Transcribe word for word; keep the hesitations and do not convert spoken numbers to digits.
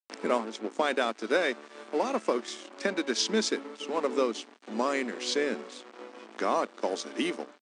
You know, as we'll find out today, a lot of folks tend to dismiss it as one of those minor sins. God calls it evil.